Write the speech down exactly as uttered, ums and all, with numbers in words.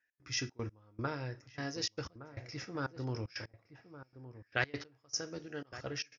پیش گل محمد که ازش بخواد تکلیف مردم رو روشن کنه. رعیت‌ها می‌خواستن بدونن آخرش